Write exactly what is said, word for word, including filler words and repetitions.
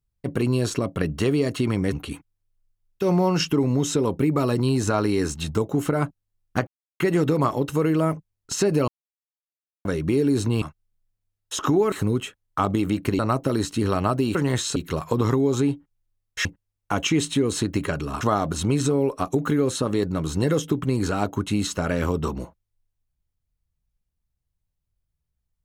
priniesla pred deviatimi menky. To monštrum muselo pri balení zaliesť do kufra a keď ho doma otvorila, sedel na bielizni. Skôr chnuť, aby vykryla Natalie stihla nadých, než sýkla od hrôzy a čistil si tykadlá. Šváb zmizol a ukryl sa v jednom z nedostupných zákutí starého domu.